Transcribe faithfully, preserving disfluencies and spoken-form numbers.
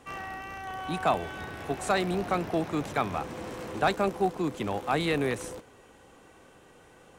イカオ国際民間航空機関は大韓航空機の アイエヌエス